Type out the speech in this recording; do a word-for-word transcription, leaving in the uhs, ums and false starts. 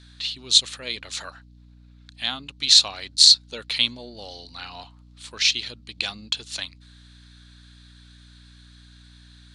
he was afraid of her. And besides, there came a lull now, for she had begun to think.